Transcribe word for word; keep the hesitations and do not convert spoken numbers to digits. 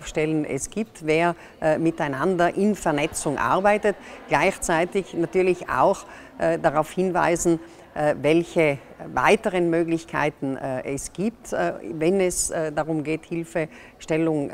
Stellen es gibt, wer äh, miteinander in Vernetzung arbeitet, gleichzeitig natürlich auch äh, darauf hinweisen, äh, welche weiteren Möglichkeiten äh, es gibt, äh, wenn es äh, darum geht, Hilfestellung